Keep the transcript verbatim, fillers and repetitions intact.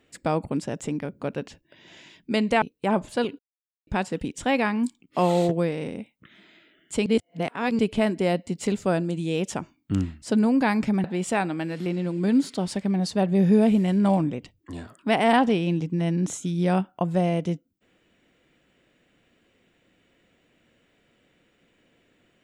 baggrund, så jeg tænker godt, at... Men der, jeg har selv parterapi tre gange, og øh, tænkte, at det kan, det er, at det tilføjer en mediator. Mm. Så nogle gange kan man, især når man er alene i nogle mønstre, så kan man have svært ved at høre hinanden ordentligt. Yeah. Hvad er det egentlig, den anden siger, og hvad er det,